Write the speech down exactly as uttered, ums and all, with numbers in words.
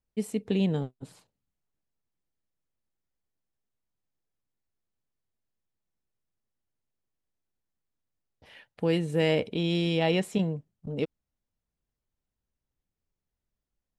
disciplinas. Pois é, e aí assim,